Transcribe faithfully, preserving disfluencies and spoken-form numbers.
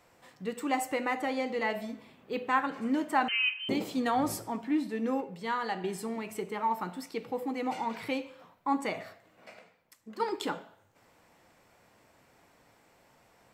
de tout l'aspect matériel de la vie et parle notamment des finances, en plus de nos biens, la maison, et cetera. Enfin, tout ce qui est profondément ancré en terre. Donc,